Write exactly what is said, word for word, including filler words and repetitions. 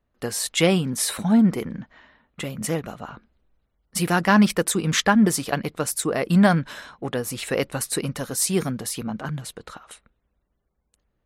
das Janes Freundin Jane selber war. Sie war gar nicht dazu imstande, sich an etwas zu erinnern oder sich für etwas zu interessieren, das jemand anders betraf.